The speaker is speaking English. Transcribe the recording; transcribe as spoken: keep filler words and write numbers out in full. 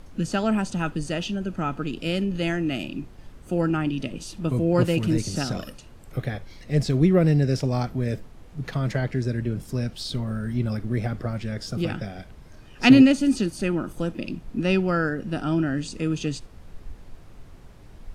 The seller has to have possession of the property in their name for ninety days before, before they, can, they can sell, sell it. it. Okay. And so we run into this a lot with contractors that are doing flips or, you know, like rehab projects, stuff yeah. like that. So, and in this instance, they weren't flipping. They were the owners. It was just